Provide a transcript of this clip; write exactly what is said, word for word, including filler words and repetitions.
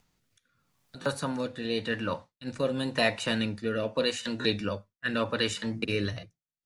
Other somewhat related law enforcement actions include Operation Gridlock and Operation Daylight.